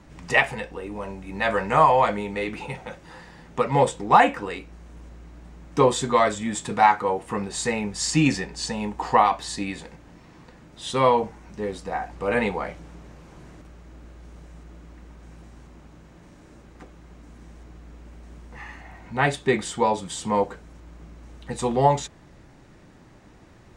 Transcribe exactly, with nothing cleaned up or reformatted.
definitely, when you never know. I mean, maybe, but most likely, those cigars use tobacco from the same season, same crop season. So there's that. But anyway, nice big swells of smoke. It's a long